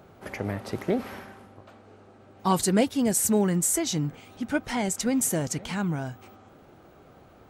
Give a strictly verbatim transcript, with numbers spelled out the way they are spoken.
dramatically. After making a small incision, he prepares to insert a camera.